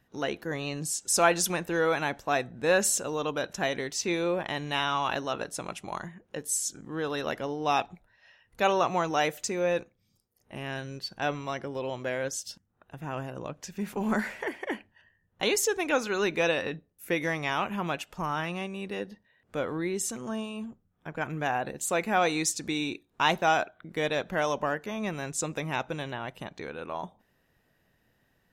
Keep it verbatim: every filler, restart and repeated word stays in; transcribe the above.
light greens. So I just went through and I applied this a little bit tighter too. And now I love it so much more. It's really like a lot, got a lot more life to it. And I'm like a little embarrassed of how it had looked before. I used to think I was really good at figuring out how much plying I needed. But recently I've gotten bad. It's like how I used to be, I thought good at parallel barking and then something happened and now I can't do it at all.